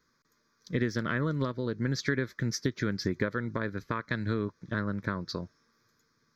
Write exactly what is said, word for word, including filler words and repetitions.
It is an island-level administrative constituency governed by the Thakandhoo Island Council.